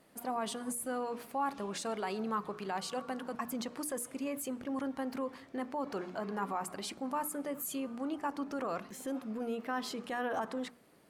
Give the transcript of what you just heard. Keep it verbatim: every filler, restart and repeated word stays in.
Au ajuns foarte ușor la inima copilașilor, pentru că ați început să scrieți în primul rând pentru nepotul dumneavoastră și cumva sunteți bunica tuturor. Sunt bunica și chiar atunci